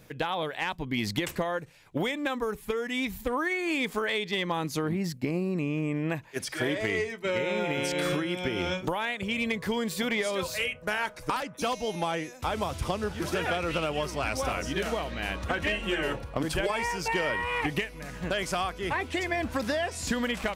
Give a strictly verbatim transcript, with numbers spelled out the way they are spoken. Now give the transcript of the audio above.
dollar Applebee's gift card. Win number thirty-three for A J Mansour. He's gaining. It's creepy. David. Gaining. It's creepy. Bryant Heating and Cooling Studios. Still eight back. I doubled my. I'm one hundred percent better than I was last time. You did well, man. I beat you. I'm twice as good. You're getting there. Thanks, Hockey. I came in for this. Too many cups.